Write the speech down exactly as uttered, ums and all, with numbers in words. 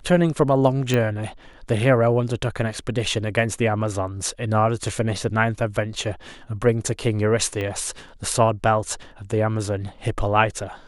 Returning from a long journey, the hero undertook an expedition against the Amazons in order to finish the ninth adventure and bring to King Eurystheus the sword belt of the Amazon Hippolyta.